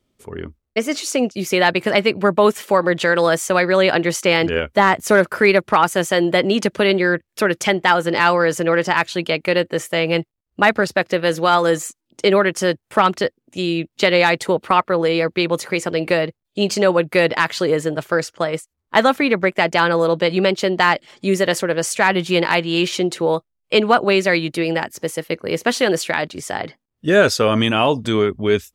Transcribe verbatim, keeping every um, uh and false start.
for you. It's interesting you say that because I think we're both former journalists, so I really understand yeah. that sort of creative process and that need to put in your sort of ten thousand hours in order to actually get good at this thing. And my perspective as well is in order to prompt the Gen A I tool properly or be able to create something good, you need to know what good actually is in the first place. I'd love for you to break that down a little bit. You mentioned that you use it as sort of a strategy and ideation tool. In what ways are you doing that specifically, especially on the strategy side? Yeah, so I mean, I'll do it with